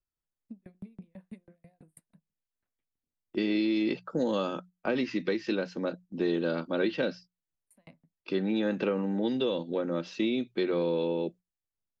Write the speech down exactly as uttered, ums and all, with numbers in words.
de Olivia y de Garza. Eh, es como a Alice y País de las, Ma- de las Maravillas, Sí, que el niño entra en un mundo, bueno, así, pero